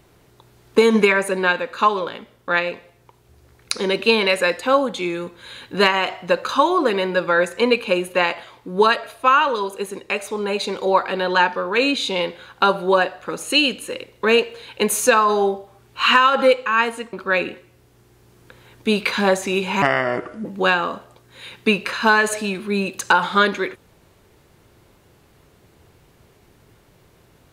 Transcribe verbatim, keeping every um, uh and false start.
then there's another colon, right? And again, as I told you, that the colon in the verse indicates that what follows is an explanation or an elaboration of what precedes it, right? And so how did Isaac great? Because he had wealth, because he reaped a hundred.